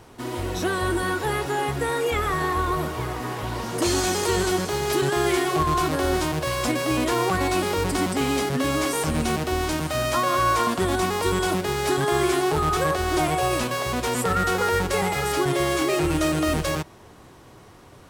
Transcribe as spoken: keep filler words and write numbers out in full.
Je ne regrette rien. Do, do, do you wanna take me away to the deep blue sea? Oh, do, do, do you wanna play summer dance with me?